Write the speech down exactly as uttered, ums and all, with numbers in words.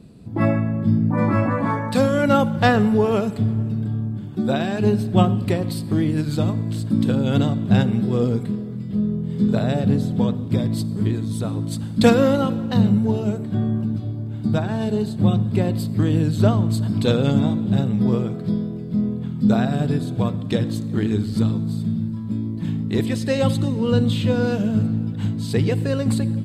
Turn up and work, that is what gets results. Turn up and work, that is what gets results. Turn up and work, that is what gets results. Turn up and work, that is what gets results. If you stay off school and shirk, say you're feeling sick